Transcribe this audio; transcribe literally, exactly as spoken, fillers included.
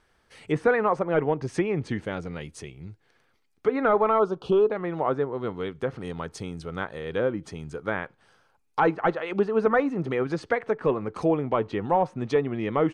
It's certainly not something I'd want to see in two thousand eighteen. But, you know, when I was a kid, I mean, what I was in, definitely in my teens when that aired, early teens at that, I, I, it was it was amazing to me. It was a spectacle, and the calling by Jim Ross and the genuinely emotional